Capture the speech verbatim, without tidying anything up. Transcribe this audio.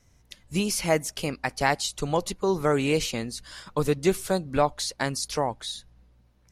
These heads came attached to multiple variations of the different blocks and strokes.